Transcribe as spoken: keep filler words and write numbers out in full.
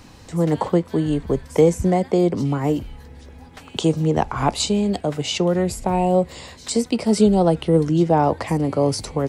Doing a quick weave with this method might give me the option of a shorter style, just because, you know, like your leave out kind of goes towards